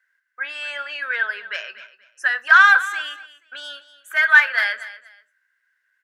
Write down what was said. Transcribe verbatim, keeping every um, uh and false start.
really, really big. So if y'all see me said like this,